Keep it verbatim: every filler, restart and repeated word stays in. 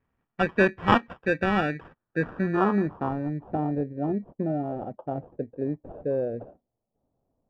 As they passed the dog, the tsunami siren sounded once more across the blue skies.